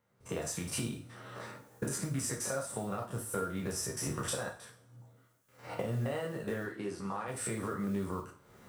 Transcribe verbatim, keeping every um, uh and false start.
the S V T. This can be successful in up to thirty to sixty percent. And then there is my favorite maneuver